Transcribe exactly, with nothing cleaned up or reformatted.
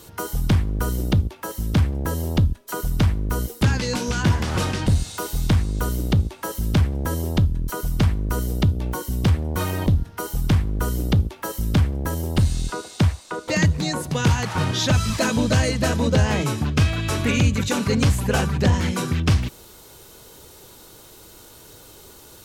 Шапка будай да будай, ты, девчонка, не страдай.